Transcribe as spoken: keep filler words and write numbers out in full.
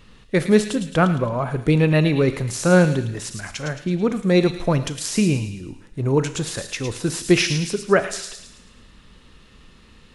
If Mister Dunbar had been in any way concerned in this matter, he would have made a point of seeing you in order to set your suspicions at rest.